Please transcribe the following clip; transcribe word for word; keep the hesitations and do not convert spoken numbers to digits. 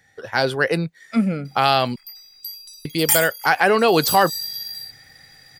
has written. Mm-hmm. Um, be a better. I, I don't know. It's hard.